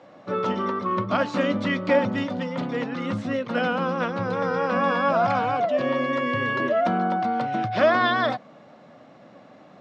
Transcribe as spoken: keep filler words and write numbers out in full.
A gente quer viver felicidade.